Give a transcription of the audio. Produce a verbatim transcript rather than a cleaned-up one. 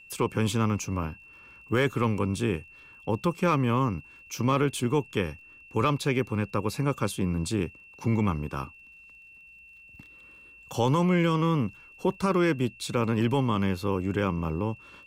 로 변신하는 주말. 왜 그런 건지, 어떻게 하면 주말을 즐겁게 보람차게 보냈다고 생각할 수 있는지 궁금합니다. 건어물려는 호타루의 빛이라는 일본 만화에서 유래한 말로